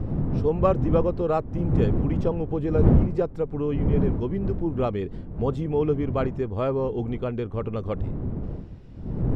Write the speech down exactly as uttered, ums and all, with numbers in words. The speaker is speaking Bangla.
সোমবার দিবাগত রাত তিনটায় বুড়িচং উপজেলার পীরযাত্রা পুর ইউনিয়নের গোবিন্দপুর গ্রামের মজি মৌলভীর বাড়িতে ভয়াবহ অগ্নিকাণ্ডের ঘটনা ঘটে।